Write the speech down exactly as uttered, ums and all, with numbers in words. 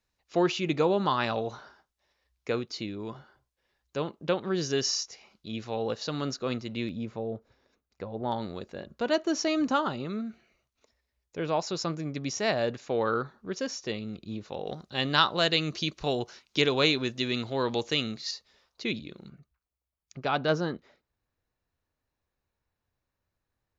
force you to go a mile. Go to. Don't don't resist evil. If someone's going to do evil, go along with it. But at the same time, there's also something to be said for resisting evil and not letting people get away with doing horrible things to you. God doesn't